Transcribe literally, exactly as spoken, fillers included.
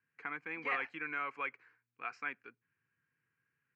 kind of thing, where yeah. like you don't know if like last night the